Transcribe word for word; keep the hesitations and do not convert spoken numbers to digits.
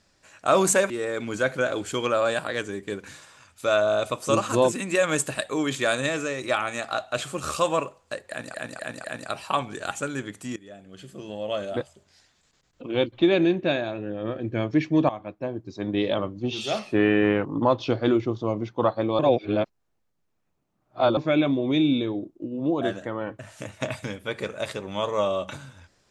او سايب مذاكره او شغل او اي حاجه زي كده. ف... فبصراحه بالظبط. تسعين دقيقه ما يستحقوش، يعني هي زي يعني اشوف الخبر يعني يعني يعني يعني ارحم لي احسن لي بكتير يعني، واشوف اللي ورايا لا، احسن. غير كده ان انت يعني انت ما فيش متعه خدتها في تسعين دقيقه، ما فيش بالظبط. آه، ماتش حلو شفته، ما فيش كره حلوه ولا لا، فعلا ممل و- ومقرف انا كمان. انا فاكر اخر مره